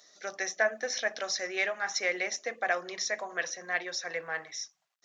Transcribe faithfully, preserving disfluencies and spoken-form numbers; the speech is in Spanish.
Los protestantes retrocedieron hacia el este para unirse con mercenarios alemanes.